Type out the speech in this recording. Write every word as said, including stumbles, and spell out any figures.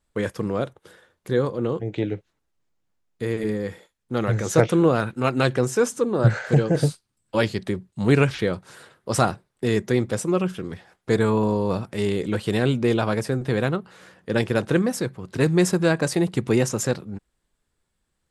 Voy a estornudar, creo o no. Tranquilo. Eh, no, no alcancé a Pensar. estornudar. No, no alcancé a estornudar, pero. Oye, que estoy muy resfriado. O sea, eh, estoy empezando a resfriarme. Pero eh, lo genial de las vacaciones de verano eran que eran tres meses, pues. Tres meses de vacaciones que podías hacer.